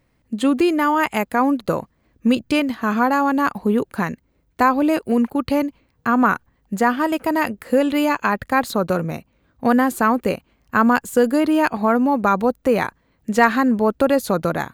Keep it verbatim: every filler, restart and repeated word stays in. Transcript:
ᱡᱩᱫᱤ ᱱᱟᱣᱟ ᱮᱠᱟᱣᱩᱱᱴ ᱫᱚ ᱢᱤᱫᱴᱟᱝ ᱦᱟᱦᱟᱲᱟᱣᱟᱱᱟᱜ ᱦᱩᱭᱩᱜ ᱠᱷᱟᱱ, ᱛᱟᱦᱚᱞᱮ ᱩᱱᱠᱩ ᱴᱷᱮᱱ ᱟᱢᱟᱜ ᱡᱟᱦᱟᱸ ᱞᱮᱠᱟᱱᱟᱜ ᱜᱷᱟᱹᱞ ᱨᱮᱭᱟᱜ ᱟᱴᱠᱟᱨ ᱥᱚᱫᱚᱨ ᱢᱮ, ᱚᱱᱟ ᱥᱟᱣᱛᱮ ᱟᱢᱟᱜ ᱥᱟᱹᱜᱟᱹᱭ ᱨᱮᱭᱟᱜ ᱦᱚᱲᱢᱚ ᱵᱟᱵᱚᱫ ᱛᱮᱭᱟᱜ ᱡᱟᱦᱟᱱ ᱵᱚᱛᱚᱨᱮ ᱥᱚᱫᱚᱨᱟ ᱾